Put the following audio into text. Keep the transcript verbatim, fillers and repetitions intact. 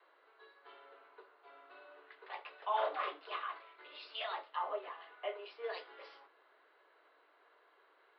Oh my god, did you see how it's, oh yeah, and you see like this